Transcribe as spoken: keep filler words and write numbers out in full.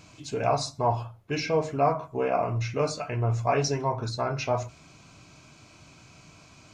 Zuerst nach Bischoflack, wo er im Schloss eine Freisinger-Gesandtschaft